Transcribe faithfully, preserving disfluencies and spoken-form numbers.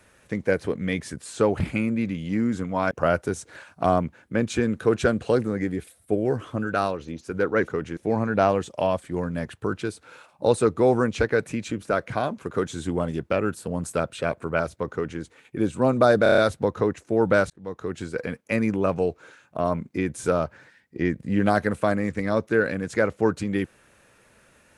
I think that's what makes it so handy to use and why I practice. Um, mention Coach Unplugged, and they'll give you four hundred dollars. You said that right, Coach. four hundred dollars off your next purchase. Also, go over and check out teach hoops dot com for coaches who want to get better. It's the one-stop shop for basketball coaches. It is run by a basketball coach for basketball coaches at any level. Um, it's uh, it, you're not going to find anything out there, and it's got a fourteen day